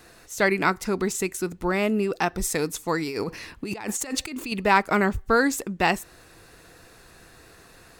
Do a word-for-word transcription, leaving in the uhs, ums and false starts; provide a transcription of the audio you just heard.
starting October sixth with brand new episodes for you. We got such good feedback on our first Best